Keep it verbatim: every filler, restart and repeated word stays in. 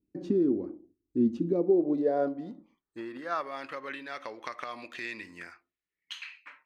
kyewa ekigaba obuyambi eri abantu abalina akawuka ka mukenenya.